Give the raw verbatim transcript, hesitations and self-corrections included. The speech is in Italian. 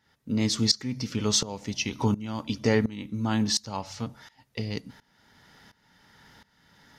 Nei suoi scritti filosofici coniò i termini "mind stuff" e